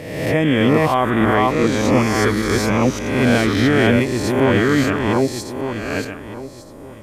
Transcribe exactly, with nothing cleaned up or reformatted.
Kenya, the poverty rate is twenty-six percent. In Nigeria, it's forty percent.